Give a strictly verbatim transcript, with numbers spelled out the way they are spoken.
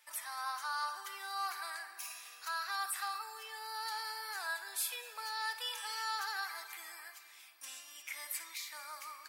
草原啊草原，驯马的阿哥，你可曾收